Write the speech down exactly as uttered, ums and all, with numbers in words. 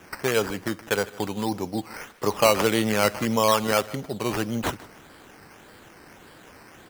jazyky, které v podobnou dobu procházely nějakým, nějakým obrozením.